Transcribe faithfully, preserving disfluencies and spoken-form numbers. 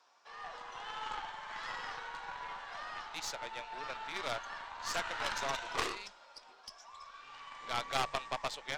Hindi sa kanyang unang tira. Second one's on the way. Gagapang papasok yan.